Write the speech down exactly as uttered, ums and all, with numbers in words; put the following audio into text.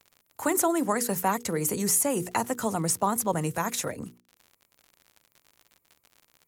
Quince only works with factories that use safe, ethical, and responsible manufacturing.